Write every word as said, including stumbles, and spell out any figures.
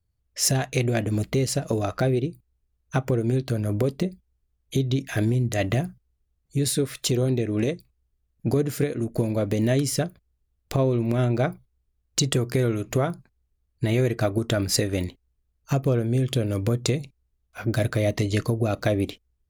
Sir Edward Mutesa owa kabiri, Apollo Milton Obote, Idi Amin Dada, Yusuf Kironde Rule, Godfrey Lukongwa Benaisa, Paul Mwanga, Tito Okello Lutwa na Yoweri Kaguta Museveni. Apollo Milton Obote agaruka yategeka ogwa kabiri